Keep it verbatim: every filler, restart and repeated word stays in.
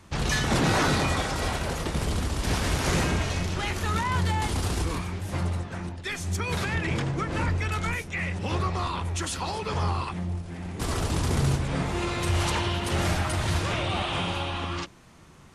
We're surrounded! There's too many! We're not gonna make it! Hold them off! Just hold them off!